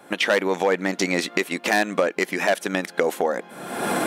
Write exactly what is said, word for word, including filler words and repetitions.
to try to avoid minting as if you can, but if you have to mint, go for it.